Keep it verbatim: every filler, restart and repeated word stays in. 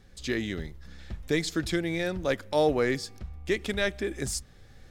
Jay Ewing. Thanks for tuning in. Like always, get connected and